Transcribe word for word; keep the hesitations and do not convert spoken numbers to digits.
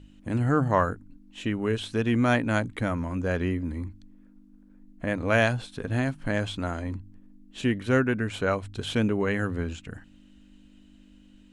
In her heart she wished that he might not come on that evening. At last, at half past nine, she exerted herself to send away her visitor.